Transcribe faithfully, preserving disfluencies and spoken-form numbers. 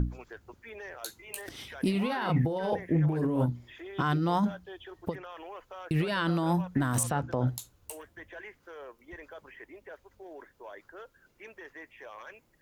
iri abụọ ugboro anọ iri anọ na asatọ. Un specialist ieri în cadrul ședinței a spus că o ursoaică timp de zece ani